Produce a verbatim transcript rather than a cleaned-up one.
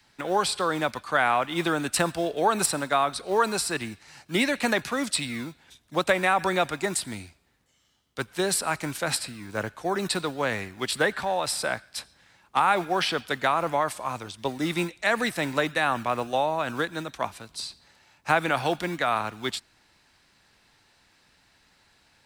or stirring up a crowd, either in the temple or in the synagogues or in the city. Neither can they prove to you what they now bring up against me. But this I confess to you, that according to the way which they call a sect, I worship the God of our fathers, believing everything laid down by the law and written in the prophets, having a hope in God, which